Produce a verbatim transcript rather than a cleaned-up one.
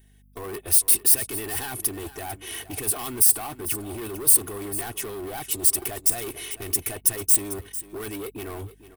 or a second and a half to make that, because on the stoppage, when you hear the whistle go, your natural reaction is to cut tight, and to cut tight to where the, you know,